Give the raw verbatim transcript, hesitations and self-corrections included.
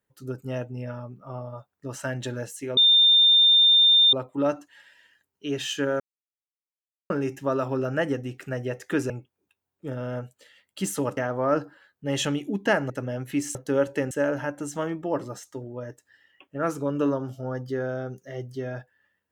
tudott nyerni a, a Los Angeles-i alakulat, és itt valahol a negyedik negyed közel kiszortjával, na és ami utána a Memphis történt el, hát az valami borzasztó volt. Én azt gondolom, hogy egy